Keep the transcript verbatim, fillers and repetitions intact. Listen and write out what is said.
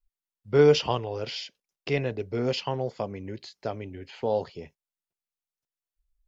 Beurshannelers kinne de beurshannel fan minút ta minút folgje.